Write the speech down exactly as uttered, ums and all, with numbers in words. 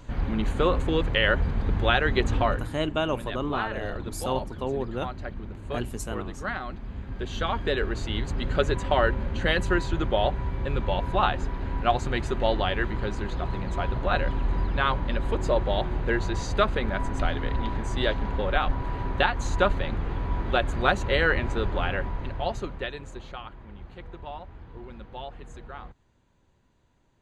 When you fill it full of air, the bladder gets hard. تخيل بقى لو فضلنا على مستوى التطور ده ألف سنة مثلا. The shock that it receives, because it's hard, transfers through the ball and the ball flies. It also makes the ball lighter because there's nothing inside the bladder. Now, in a futsal ball, there's this stuffing that's inside of it, and you can see I can pull it out. That stuffing lets less air into the bladder and also deadens the shock when you kick the ball or when the ball hits the ground.